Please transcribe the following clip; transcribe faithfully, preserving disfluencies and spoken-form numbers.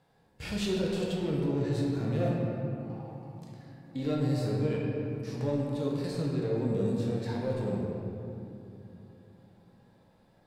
표시를 초점을 두고 해석하면 이런 해석을 주범적 해석이라고 명칭을 잡아주는 거예요.